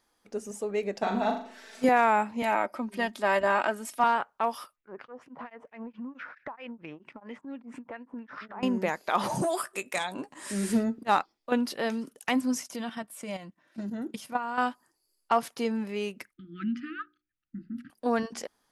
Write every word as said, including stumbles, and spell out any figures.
dass es so wehgetan hat. Ja, ja, komplett leider. Also es war auch größtenteils eigentlich nur Steinweg. Man ist nur diesen ganzen Steinberg da hochgegangen. Mhm. Ja, und ähm, eins muss ich dir noch erzählen. Mhm. Ich war auf dem Weg runter mhm. und